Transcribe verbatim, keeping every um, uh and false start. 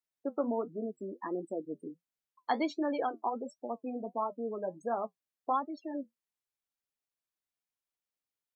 to promote unity and integrity. Additionally, on August fourteenth, the party will observe Partition